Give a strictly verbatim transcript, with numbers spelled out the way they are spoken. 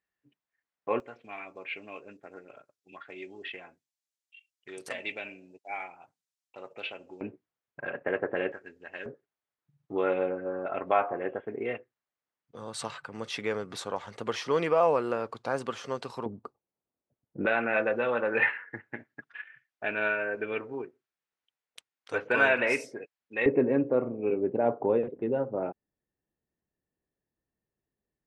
فقُلت أسمع برشلونة والإنتر وما خيّبوش يعني. طب تقريبًا بتاع تلتاشر جون، آآ تلاتة، تلاتة في الذهاب، وأربعة، تلاتة في الإياب. اه صح، كان ماتش جامد بصراحة. انت برشلوني بقى ولا كنت عايز برشلونة تخرج؟ لا أنا لا ده ولا ده. أنا ليفربول. طب بس أنا لقيت كويس. لقيت الإنتر بتلعب كويس كده ف